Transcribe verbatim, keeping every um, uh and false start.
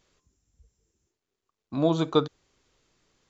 музыка